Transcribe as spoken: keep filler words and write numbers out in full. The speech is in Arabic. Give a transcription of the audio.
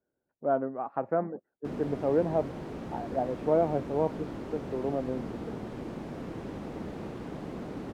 يعني م حرفيًا يمكن مسويينها ب يعني شوية هيسووها بPlayStation ورومان رينز وكده.